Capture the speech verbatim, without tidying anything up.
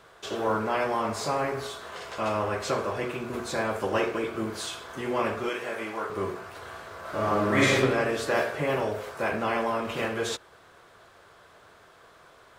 or nylon sides, uh, like some of the hiking boots have, the lightweight boots. You want a good heavy work boot. Um, the reason for that is that panel, that nylon canvas,